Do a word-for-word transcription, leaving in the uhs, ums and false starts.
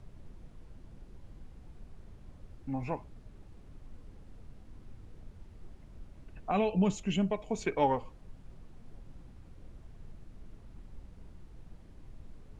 Non, genre. Alors, moi, ce que j'aime pas trop, c'est horreur.